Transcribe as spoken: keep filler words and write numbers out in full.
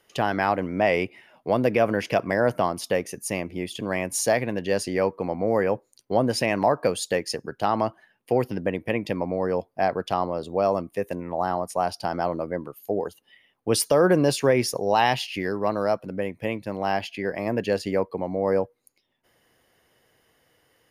time out in May, won the Governor's Cup Marathon Stakes at Sam Houston, ran second in the Jesse Yoakum Memorial, won the San Marcos Stakes at Retama, fourth in the Benny Pennington Memorial at Retama as well, and fifth in an allowance last time out on November fourth. Was third in this race last year, runner-up in the Benny Pennington last year and the Jesse Yoakum Memorial.